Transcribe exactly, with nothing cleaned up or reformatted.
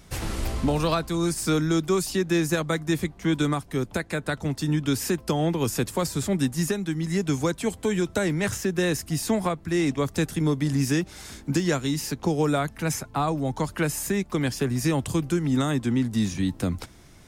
Bonjour à tous. Le dossier des airbags défectueux de marque Takata continue de s'étendre. Cette fois, ce sont des dizaines de milliers de voitures Toyota et Mercedes qui sont rappelées et doivent être immobilisées. Des Yaris, Corolla, classe A ou encore classe C commercialisées entre deux mille un et deux mille dix-huit.